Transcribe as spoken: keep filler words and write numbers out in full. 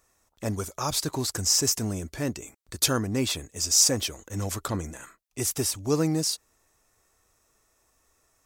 And with obstacles consistently impending, determination is essential in overcoming them. It's this willingness